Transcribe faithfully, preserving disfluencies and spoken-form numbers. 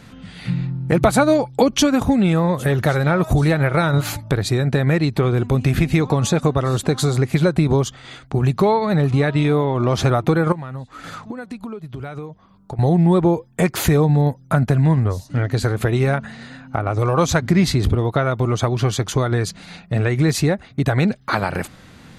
El pasado ocho de junio, el cardenal Julián Herranz, presidente emérito del Pontificio Consejo para los Textos Legislativos, publicó en el diario L'Osservatore Romano un artículo titulado como un nuevo ecce homo ante el mundo, en el que se refería a la dolorosa crisis provocada por los abusos sexuales en la Iglesia y también a la reforma